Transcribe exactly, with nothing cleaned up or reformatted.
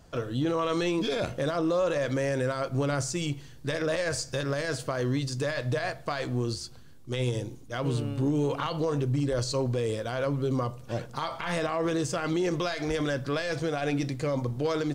You know what I mean? Yeah. And I love that, man. And I when I see that last that last fight, Regis, that that fight was, man, that was mm. brutal. I wanted to be there so bad. I, that would been my. Right. I, I had already signed me and Black and them, and at the last minute I didn't get to come. But boy, let me